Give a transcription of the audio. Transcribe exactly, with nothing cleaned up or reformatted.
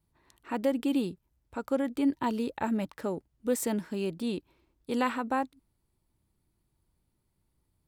हादोरगिरि फखरुद्दीन आली आहमेदखौ बोसोन होयो दि एलाहाबाद